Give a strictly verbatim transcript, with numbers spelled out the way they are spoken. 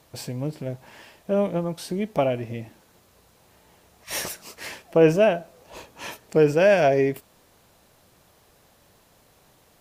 Assim, muito legal. Eu, eu não consegui parar de rir. Pois é, pois é, aí